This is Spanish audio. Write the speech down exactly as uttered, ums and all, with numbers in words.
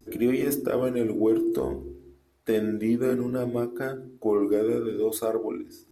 La criolla estaba en el huerto, tendida en una hamaca colgada de dos árboles.